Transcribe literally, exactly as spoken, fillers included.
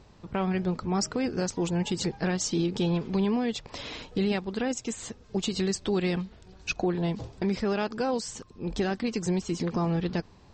По правам ребенка Москвы заслуженный учитель России Евгений Бунимович, Илья Будрайскис, учитель истории школьной, Михаил Радгаус, кинокритик, заместитель главного редактора